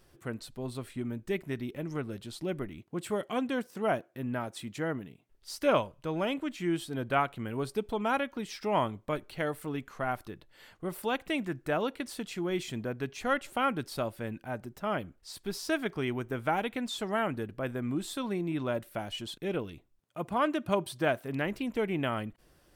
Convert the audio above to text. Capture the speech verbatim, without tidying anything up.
principles of human dignity and religious liberty, which were under threat in Nazi Germany. Still, the language used in the document was diplomatically strong but carefully crafted, reflecting the delicate situation that the Church found itself in at the time, specifically with the Vatican surrounded by the Mussolini-led fascist Italy. Upon the Pope's death in nineteen thirty-nine,